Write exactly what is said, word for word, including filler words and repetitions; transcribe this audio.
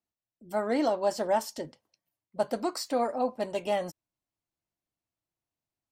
Varela was arrested, but the bookstore opened again.